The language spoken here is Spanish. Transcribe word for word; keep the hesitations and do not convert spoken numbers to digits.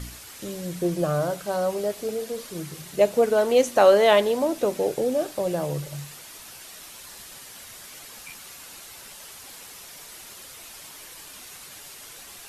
Y pues nada, cada una tiene lo suyo. De acuerdo a mi estado de ánimo, toco una o la otra.